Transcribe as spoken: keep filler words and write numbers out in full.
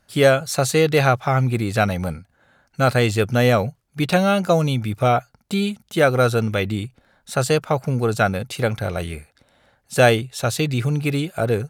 थांखिया सासे देहा फाहामगिरि जानायमोन, नाथाय जोबनायाव बिथाङा गावनि बिफा टी. त्यागराजन बायदि सासे फावखुंगुर जानो थिरांथा लायो, जाय सासे दिहुनगिरि आरो